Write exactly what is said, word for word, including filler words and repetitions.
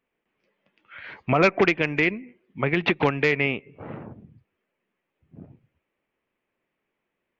மலர்க்கொடி கண்டேன் மகிழ்ச்சி கொண்டேனே.